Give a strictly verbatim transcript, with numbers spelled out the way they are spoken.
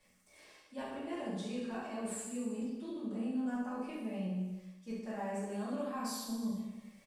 E a primeira dica é o filme Tudo Bem no Natal que Vem, que traz Leandro Hassum